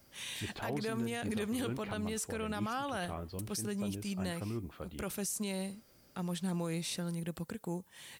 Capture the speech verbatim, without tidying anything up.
A kdo měl, kdo měl podle mě skoro na mále v posledních týdnech profesně, a možná mu šel někdo po krku,